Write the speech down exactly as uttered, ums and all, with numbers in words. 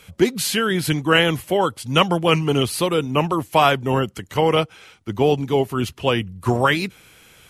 Big series in Grand Forks, number one Minnesota, number five North Dakota. The Golden Gophers played great.